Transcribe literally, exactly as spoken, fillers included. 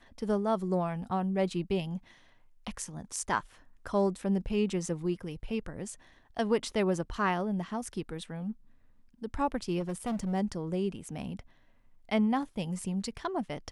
to the lovelorn on Reggie Bing. Excellent stuff, culled from the pages of weekly papers, of which there was a pile in the housekeeper's room, the property of a sentimental lady's maid, and nothing seemed to come of it.